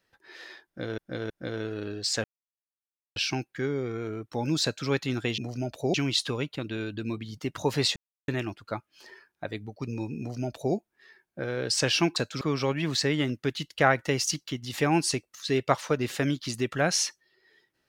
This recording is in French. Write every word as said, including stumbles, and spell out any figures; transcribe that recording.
Heu heu heu, sachant que, heu, pour nous, ça a toujours été une région mouvement pro, historique de de mobilité professionnelle en tout cas, avec beaucoup de mou mouvements pro. Heu, sachant que ça toujours qu'aujourd'hui, vous savez, il y a une petite caractéristique qui est différente, c'est que vous avez parfois des familles qui se déplacent